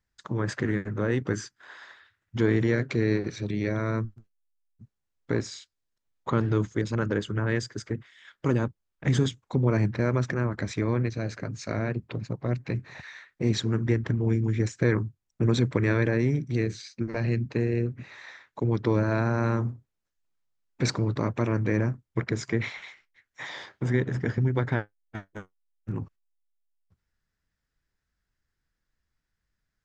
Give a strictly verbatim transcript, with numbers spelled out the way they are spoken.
como escribiendo ahí, pues yo diría que sería, pues, cuando fui a San Andrés una vez, que es que por allá, eso es como la gente da más que nada vacaciones, a descansar y toda esa parte. Es un ambiente muy, muy fiestero. Uno se pone a ver ahí y es la gente como toda, pues como toda parrandera, porque es que es que es que es muy bacano.